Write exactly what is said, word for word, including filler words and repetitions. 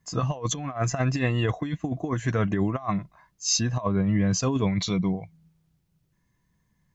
之后，钟南山建议恢复过去的流浪乞讨人员收容制度。